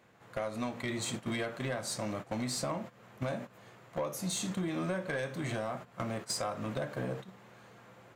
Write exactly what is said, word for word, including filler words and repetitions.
Caso não queira instituir a criação da comissão, né, pode-se instituir no decreto já anexado no decreto